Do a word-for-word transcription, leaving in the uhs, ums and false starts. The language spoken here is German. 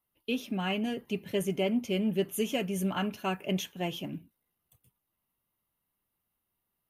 Ich meine, die Präsidentin wird sicher diesem Antrag entsprechen.